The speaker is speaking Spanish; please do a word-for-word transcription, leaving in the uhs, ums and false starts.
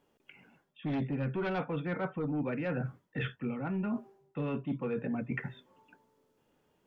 Su literatura en la posguerra fue muy variada, explorando todo tipo de temáticas.